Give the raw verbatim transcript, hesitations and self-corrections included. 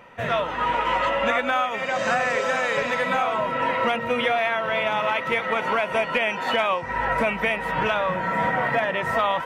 So, nigga know, hey, hey, nigga know. Run through your area like it was residential. Convince blow that it's all